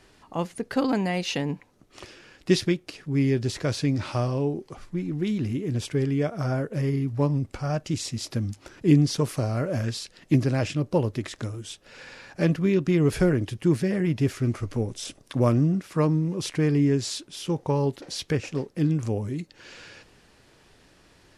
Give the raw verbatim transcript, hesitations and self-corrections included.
of the Kulin Nation. This week we are discussing how we really in Australia are a one-party system insofar as international politics goes. And we'll be referring to two very different reports. One from Australia's so-called Special Envoy,